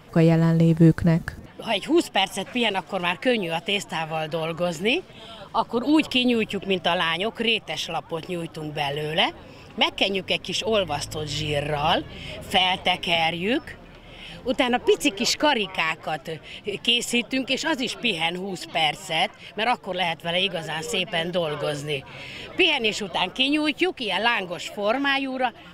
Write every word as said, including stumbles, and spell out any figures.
a jelenlévőknek. Ha egy húsz percet pihen, akkor már könnyű a tésztával dolgozni, akkor úgy kinyújtjuk, mint a lányok, rétes lapot nyújtunk belőle, megkenjük egy kis olvasztott zsírral, feltekerjük, utána pici kis karikákat készítünk, és az is pihen húsz percet, mert akkor lehet vele igazán szépen dolgozni. Pihenés után kinyújtjuk, ilyen lángos formájúra,